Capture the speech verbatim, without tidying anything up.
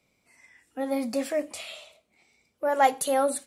where there's different, where like tails